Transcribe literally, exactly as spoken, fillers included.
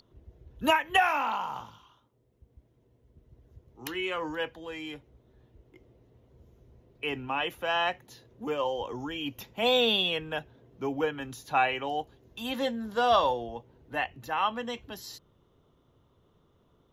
Nah, nah! Rhea Ripley, in my fact, will retain the women's title, even though that Dominic Mysterio